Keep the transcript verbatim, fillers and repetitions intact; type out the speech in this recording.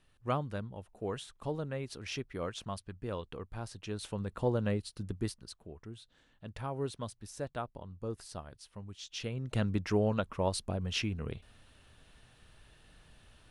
Round them, of course, colonnades or shipyards must be built, or passages from the colonnades to the business quarters, and towers must be set up on both sides, from which chain can be drawn across by machinery.